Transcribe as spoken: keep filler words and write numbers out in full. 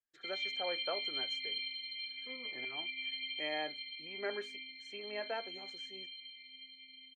because that's just how I felt in that state, Mhm. you know? And he remembers see, seeing me at that, but he also sees